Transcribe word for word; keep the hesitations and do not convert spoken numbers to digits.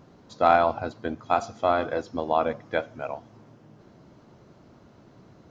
style has been classified as melodic death metal.